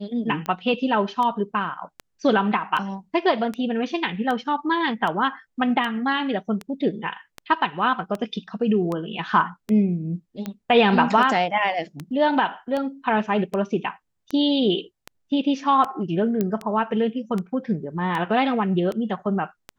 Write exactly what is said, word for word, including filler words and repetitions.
อืหนังประมเภทที่เราชอบหรือเปล่าส่วนลำดับอ๋ออะถ้าเกิดบางทีมันไม่ใช่หนังที่เราชอบมากแต่ว่ามันดังมากมีแต่คนพูดถึงอะถ้าปันว่ามันก็จะคลิกเข้าไปดูอะไรอย่างเงี้ยค่ะอืมอืมแต่อย่างแบบว่าอืมเข้าใจได้เลยค่ะเรื่องแบบเรื่องพาราไซต์หรือปรสิตอะที่ที่ที่ชอบอีกเรื่องหนึ่งก็เพราะว่าเป็นเรื่องที่คนพูดถึงเยอะมากแล้วก็ได้รางวัลเยอะมีแต่คนแบบ